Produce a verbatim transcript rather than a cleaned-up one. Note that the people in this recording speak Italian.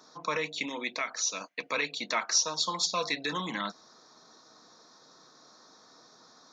parecchi nuovi taxa e parecchi taxa sono stati denominati